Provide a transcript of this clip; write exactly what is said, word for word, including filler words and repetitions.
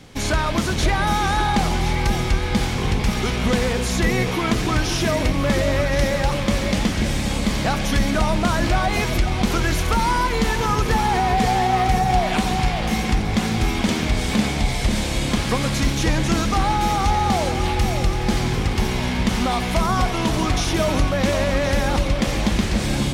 I was a child, the great secret was shown me. I've trained all my life for this final day. From the teachings of old, my father would show me.